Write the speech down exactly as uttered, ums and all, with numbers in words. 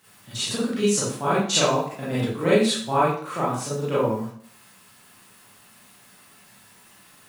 And she took a piece of white chalk and made a great white cross on the door.